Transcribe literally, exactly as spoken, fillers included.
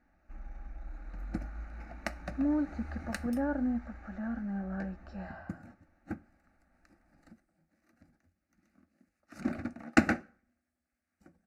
Мультики популярные, популярные лайки.